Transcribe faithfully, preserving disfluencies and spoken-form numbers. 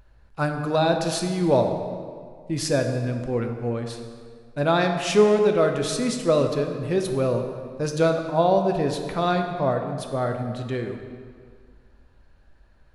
"I'm glad to see you all," he said in an important voice, "and I am sure that our deceased relative in his will has done all that his kind heart inspired him to do."